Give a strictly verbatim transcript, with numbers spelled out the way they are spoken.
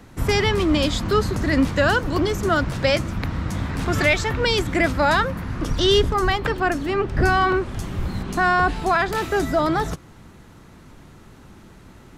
седем и нещо сутринта, будни сме от пет. Посрещнахме изгрева и в момента вървим към а, плажната зона.